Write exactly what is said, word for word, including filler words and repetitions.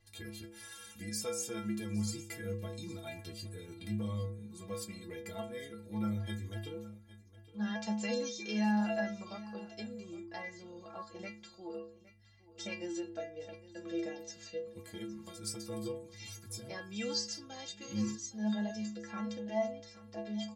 Kirche. Wie ist das äh, mit der Musik äh, bei Ihnen eigentlich? Äh, lieber sowas wie Reggae oder Heavy Metal? Na, tatsächlich eher ähm, Rock und Indie, also auch Elektro-Klänge sind bei mir im Regal zu finden. Okay, was ist das dann so speziell? Ja, Muse zum Beispiel, mhm. das ist eine relativ bekannte Band, da bin ich